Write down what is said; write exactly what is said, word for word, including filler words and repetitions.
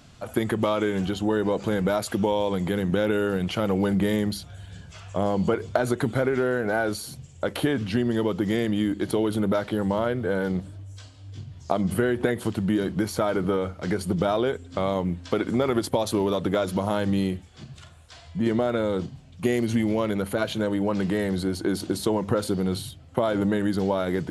I think about it and just worry about playing basketball and getting better and trying to win games. Um, but as a competitor and as a kid dreaming about the game, you it's always in the back of your mind. And I'm very thankful to be at this side of the, I guess, the ballot. Um, but none of it's possible without the guys behind me. The amount of games we won and the fashion that we won the games is, is, is so impressive, and it's probably the main reason why I get the